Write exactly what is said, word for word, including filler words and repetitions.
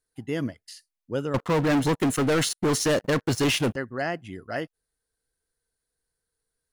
academics, whether a program's looking for their skill set, their position of their grad year, right?